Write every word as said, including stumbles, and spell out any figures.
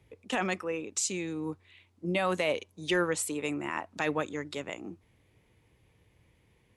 chemically to know that you're receiving that by what you're giving.